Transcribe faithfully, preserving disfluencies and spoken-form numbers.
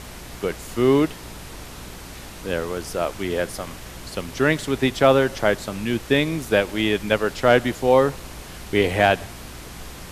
good food. There was uh, we had some some drinks with each other, tried some new things that we had never tried before. We had